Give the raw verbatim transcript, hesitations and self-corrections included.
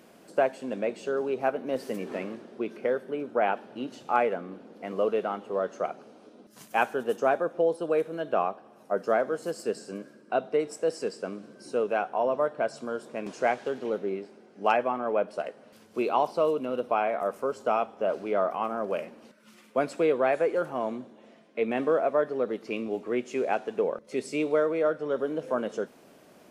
inspection to make sure we haven't missed anything, we carefully wrap each item and load it onto our truck. After the driver pulls away from the dock, our driver's assistant updates the system so that all of our customers can track their deliveries live on our website. We also notify our first stop that we are on our way. Once we arrive at your home, a member of our delivery team will greet you at the door. To see where we are delivering the furniture,